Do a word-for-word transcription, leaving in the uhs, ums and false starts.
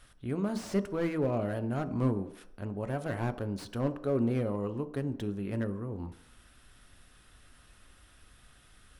You must sit where you are and not move, and whatever happens, don't go near or look into the inner room.